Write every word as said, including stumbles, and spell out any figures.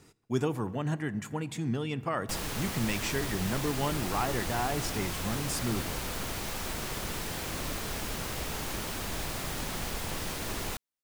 With over one hundred twenty-two million parts, you can make sure your number one ride or die stays running smoothly.